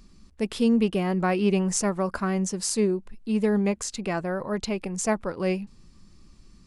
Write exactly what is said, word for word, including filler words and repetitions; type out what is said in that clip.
The king began by eating several kinds of soup, either mixed together or taken separately.